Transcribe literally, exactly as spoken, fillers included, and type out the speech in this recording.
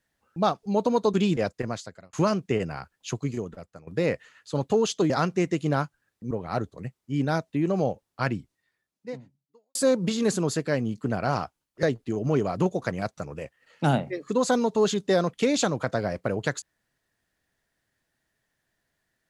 まあ、もともとフリーでやってましたから、不安定な職業だったので、その投資という安定的なものがあるとね、いいなっていうのもあり、で、うん、どうせビジネスの世界に行くなら、やいっていう思いはどこかにあったので、はい、で不動産の投資って、あの経営者の方がやっぱりお客さん